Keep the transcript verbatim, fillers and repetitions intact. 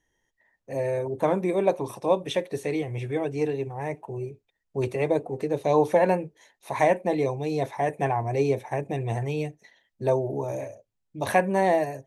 آه وكمان بيقول لك الخطوات بشكل سريع، مش بيقعد يرغي معاك وي- ويتعبك وكده. فهو فعلا في حياتنا اليومية، في حياتنا العملية، في حياتنا المهنية، لو آه، خدنا